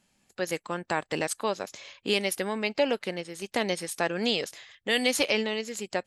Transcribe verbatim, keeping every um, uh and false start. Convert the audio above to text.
pues de contarte las cosas. Y en este momento lo que necesitan es estar unidos. No nece- él no necesita